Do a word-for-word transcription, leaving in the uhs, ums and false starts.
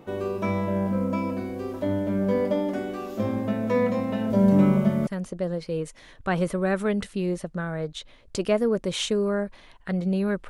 sensibilities by his irreverent views of marriage, together with the sure and near